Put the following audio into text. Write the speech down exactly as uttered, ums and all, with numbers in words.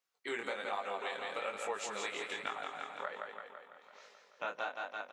it would have been an auto win, but unfortunately it did not. Right, right, right, right. That, that, that, that.